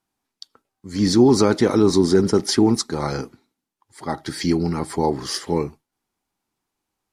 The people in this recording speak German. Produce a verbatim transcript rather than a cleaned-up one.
Wieso seid ihr alle so sensationsgeil? Fragte Fiona vorwurfsvoll.